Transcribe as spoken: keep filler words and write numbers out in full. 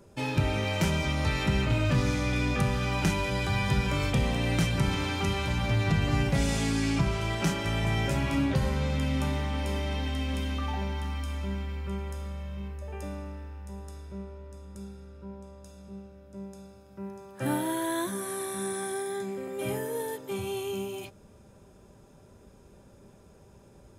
Unmute me.